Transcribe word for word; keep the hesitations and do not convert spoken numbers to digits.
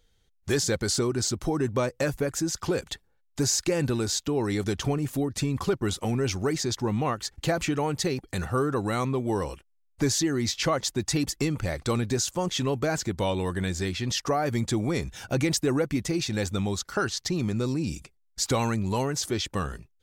This episode is supported by F X's Clipped, the scandalous story of the twenty fourteen Clippers owner's racist remarks captured on tape and heard around the world. The series charts the tape's impact on a dysfunctional basketball organization striving to win against their reputation as the most cursed team in the league. Starring Lawrence Fishburne,